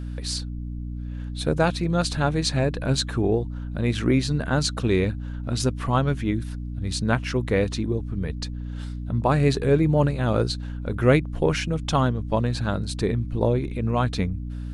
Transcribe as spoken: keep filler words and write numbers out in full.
so that he must have his head as cool and his reason as clear as the prime of youth and his natural gaiety will permit, and by his early morning hours a great portion of time upon his hands to employ in writing.